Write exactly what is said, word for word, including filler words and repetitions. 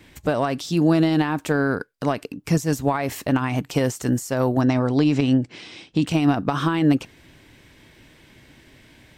But like he went in after, like, because his wife and I had kissed. And so when they were leaving, he came up behind the